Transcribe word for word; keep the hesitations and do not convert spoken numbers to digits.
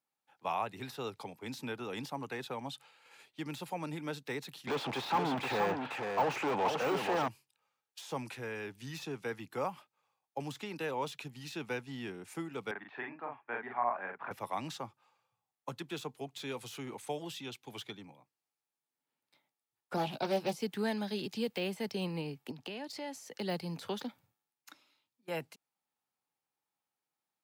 varer, det hele taget kommer på internettet og indsamler data om os, jamen så får man en hel masse datakilder, som til sammen kan, kan afsløre vores adfærd, som kan vise, hvad vi gør, og måske endda også kan vise, hvad vi øh, føler, hvad vi tænker, hvad vi har af præferencer, og det bliver så brugt til at forsøge at forudsige os på forskellige måder. Godt, og hvad, hvad siger du, Anne-Marie? De her data, er det en, en gave til os, eller er det en trussel? Ja,